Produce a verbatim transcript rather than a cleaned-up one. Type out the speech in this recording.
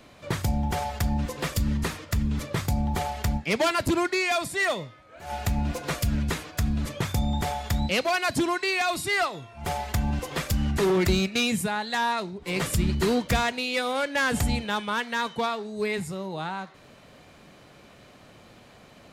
E bwana turudie au sio? E bwana turudie au sio? Ulinizalau exi ukaniona sina maana kwa uwezo wako.